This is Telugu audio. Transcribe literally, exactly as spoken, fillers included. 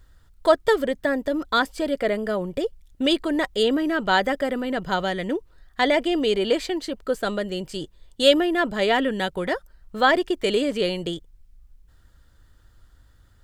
కొత్త వృత్తాంతం ఆశ్చర్యకరంగా ఉంటే, మీకున్న ఏమైనా బాధాకరమైన భావాలను, అలాగే మీ రిలేషన్షిప్ కు సంబంధించి ఏమైనా భయాలున్నా కూడా వారికి తెలియజేయండి.